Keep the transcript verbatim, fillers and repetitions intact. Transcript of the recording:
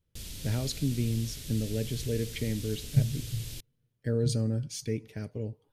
The House convenes in the legislative chambers at the Arizona State Capitol.